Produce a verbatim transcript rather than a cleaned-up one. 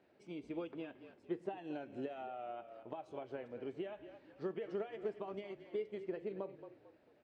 Сегодня специально для вас, уважаемые друзья, Журбек Жураев исполняет песню из кинофильма